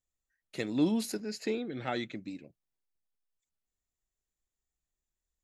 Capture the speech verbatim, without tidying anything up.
can lose to this team and how you can beat them.